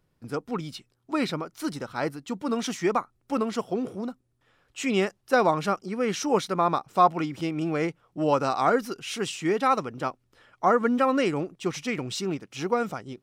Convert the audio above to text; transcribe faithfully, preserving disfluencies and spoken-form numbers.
则不理解为什么自己的孩子就不能是学霸，不能是鸿鹄呢？去年，在网上一位硕士的妈妈发布了一篇名为《我的儿子是学渣》的文章，而文章的内容就是这种心理的直观反应。